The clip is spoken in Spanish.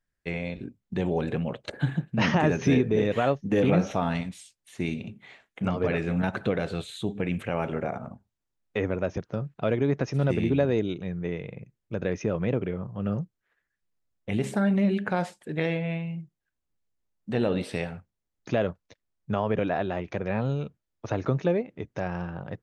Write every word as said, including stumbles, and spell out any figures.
de, de Voldemort. No mentiras, Sí, de, de de, Ralph de Ralph Fiennes. Fiennes, sí, que me No, pero parece un actorazo súper infravalorado. es verdad, ¿cierto? Ahora creo que está haciendo una película Sí. del- de La travesía de Homero, creo, ¿o no? Él está en el cast de, de la Odisea. Claro. No, pero la, la- el cardenal, o sea, el cónclave está,